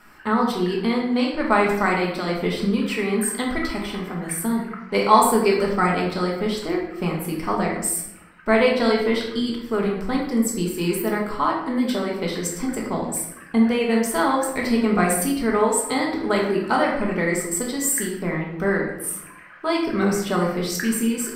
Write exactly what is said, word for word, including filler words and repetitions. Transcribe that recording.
algae and may provide fried egg jellyfish nutrients and protection from the sun. They also give the fried egg jellyfish their fancy colors. Fried egg jellyfish eat floating plankton species that are caught in the jellyfish's tentacles, and they themselves are taken by sea turtles and likely other predators such as seafaring birds. Like most jellyfish species,